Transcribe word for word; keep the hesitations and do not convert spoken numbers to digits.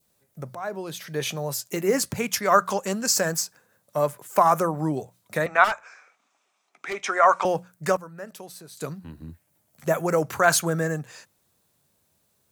the Bible is traditionalist. It is patriarchal in the sense of father rule, okay? Not patriarchal governmental system mm-hmm. that would oppress women and